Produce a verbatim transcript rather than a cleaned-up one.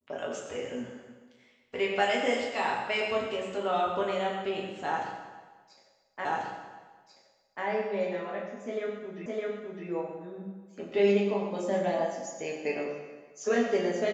para usted. Prepárese el café porque esto lo va a poner a pensar. Ay, ven, ahora qué se le ocurrió, se le ocurrió. Mm, siempre viene con cosas raras usted, pero suéltela, suéltela.